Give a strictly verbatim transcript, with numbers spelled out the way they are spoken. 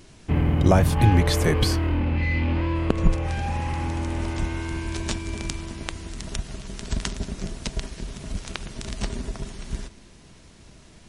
Live in Mixtapes.